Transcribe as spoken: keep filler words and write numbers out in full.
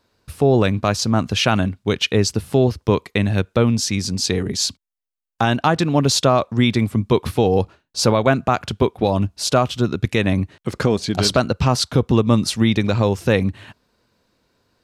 Falling by Samantha Shannon, which is the fourth book in her Bone Season series. And I didn't want to start reading from book four, so I went back to book one, started at the beginning. Of course you did. I spent the past couple of months reading the whole thing.